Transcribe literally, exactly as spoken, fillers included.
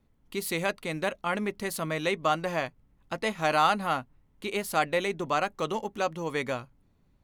ਕਿ ਸਿਹਤ ਕੇਂਦਰ ਅਣਮਿੱਥੇ ਸਮੇਂ ਲਈ ਬੰਦ ਹੈ ਅਤੇ ਹੈਰਾਨ ਹਾਂ ਕਿ ਇਹ ਸਾਡੇ ਲਈ ਦੁਬਾਰਾ ਕਦੋਂ ਉਪਲਬਧ ਹੋਵੇਗਾ।